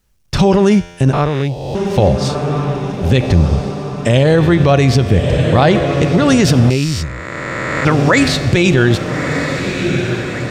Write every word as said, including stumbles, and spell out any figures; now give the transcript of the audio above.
Totally and utterly false. Victimhood. Everybody's a victim, right? It really is amazing. The race baiters